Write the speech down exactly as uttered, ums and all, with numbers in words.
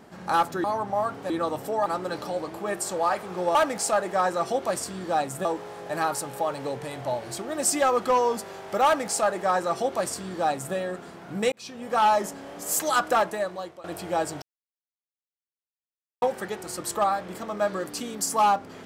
After the hour mark, then, you know, the four, I'm going to call it quits so I can go out. I'm excited, guys. I hope I see you guys out and have some fun and go paintballing. So we're going to see how it goes, but I'm excited, guys. I hope I see you guys there. Make sure you guys slap that damn like button if you guys enjoy. Don't forget to subscribe, become a member of Team Slap.